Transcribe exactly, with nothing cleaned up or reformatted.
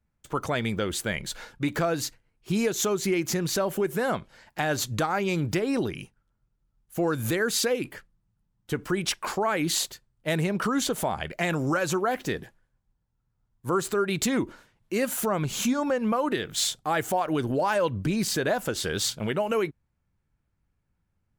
proclaiming those things because he associates himself with them as dying daily for their sake to preach Christ and him crucified and resurrected. Verse thirty-two, if from human motives I fought with wild beasts at Ephesus, and we don't know